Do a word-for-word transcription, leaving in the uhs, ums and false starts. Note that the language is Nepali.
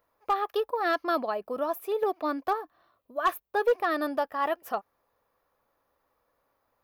पाकेको आँपमा भएको रसिलोपन त वास्तविक आनन्दकारक छ।